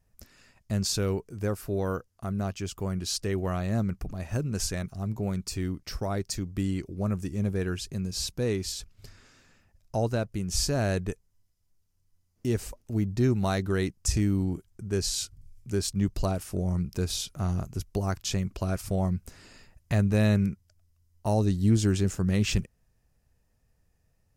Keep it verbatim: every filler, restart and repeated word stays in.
And so, therefore, I'm not just going to stay where I am and put my head in the sand. I'm going to try to be one of the innovators in this space. All that being said, if we do migrate to this this new platform, this uh, this blockchain platform, and then all the users' information